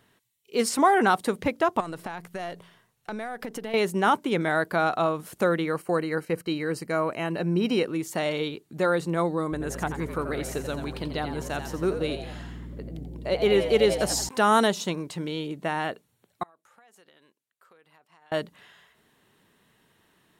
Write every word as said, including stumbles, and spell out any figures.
is smart enough to have picked up on the fact that America today is not the America of thirty or forty or fifty years ago, and immediately say there is no room in this country for racism. We condemn this absolutely. It is it is astonishing to me that our president could have had